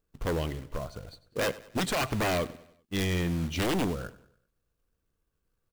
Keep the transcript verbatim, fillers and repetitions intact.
prolonging the process. Right. We talked about in January